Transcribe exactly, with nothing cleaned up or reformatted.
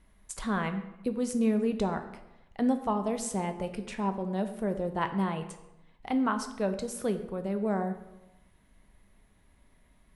This time it was nearly dark, and the father said they could travel no further that night, and must go to sleep where they were.